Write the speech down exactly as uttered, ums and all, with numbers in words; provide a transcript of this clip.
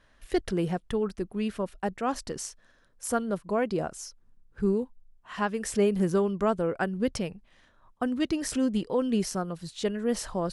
fitly have told the grief of Adrastus, son of Gordias, who, having slain his own brother unwitting, unwitting slew the only son of his generous host